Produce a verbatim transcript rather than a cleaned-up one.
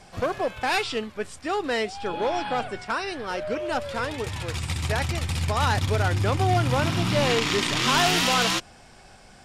Purple Passion, but still managed to roll across the timing line. Good enough time for second spot, but our number one run of the day, this highly modified